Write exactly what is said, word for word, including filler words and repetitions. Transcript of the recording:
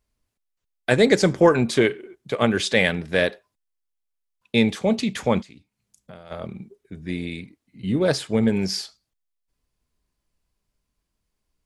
I think it's important to, to understand that in twenty twenty, um, the U S women's